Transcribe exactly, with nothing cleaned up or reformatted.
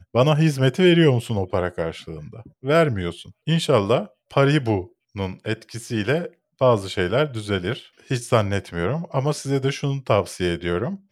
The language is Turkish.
Bana hizmeti veriyor musun o para karşılığında? Vermiyorsun. İnşallah Paribu'nun etkisiyle bazı şeyler düzelir. Hiç zannetmiyorum ama size de şunu tavsiye ediyorum.